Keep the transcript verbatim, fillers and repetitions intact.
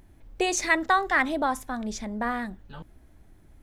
ดิฉันต้องการให้บอสฟังดิฉันบ้าง